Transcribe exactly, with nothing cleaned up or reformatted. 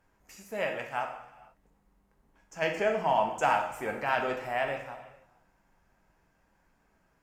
พิเศษเลยครับใช้เครื่องหอมจากศรีลังกาโดยแท้เลยครับ